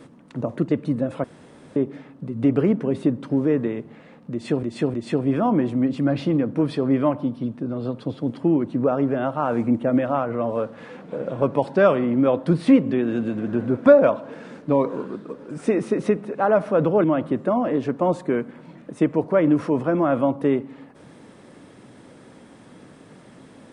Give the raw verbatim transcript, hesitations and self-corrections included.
dans toutes les petites infrastructures, des débris pour essayer de trouver des, des, sur, des, sur, des survivants. Mais j'imagine un pauvre survivant qui, qui dans son, son trou, qui voit arriver un rat avec une caméra, genre euh, reporter, il meurt tout de suite de, de, de, de peur. Donc, c'est à la fois drôlement inquiétant, et je pense que c'est pourquoi il nous faut vraiment inventer